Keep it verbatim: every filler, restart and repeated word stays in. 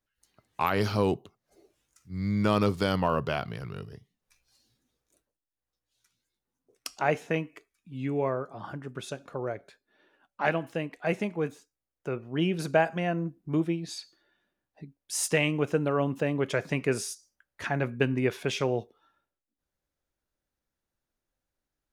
I hope none of them are a Batman movie. I think you are one hundred percent correct. I don't think, I think with the Reeves Batman movies staying within their own thing, which I think has kind of been the official